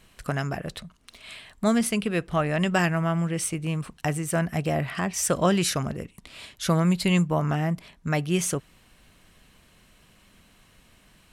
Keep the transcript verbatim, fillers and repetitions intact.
کنم براتون. ما مثل این که به پایان برنامه‌مون رسیدیم. عزیزان اگر هر سوالی شما دارین شما میتونین با من مگی صبح